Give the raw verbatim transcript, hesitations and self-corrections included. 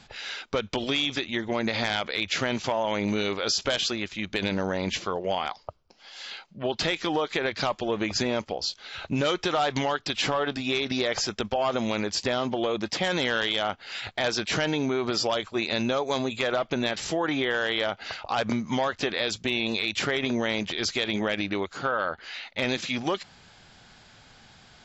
but believe that you're going to have a trend-following move, especially if you've been in a range for a while. We'll take a look at a couple of examples. Note that I've marked the chart of the A D X at the bottom when it's down below the ten area as a trending move is likely, and note when we get up in that forty area, I've marked it as being a trading range is getting ready to occur. And if you look